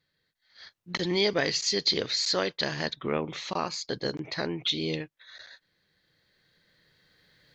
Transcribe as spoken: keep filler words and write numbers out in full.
The nearby city of Ceuta had grown faster than Tangier.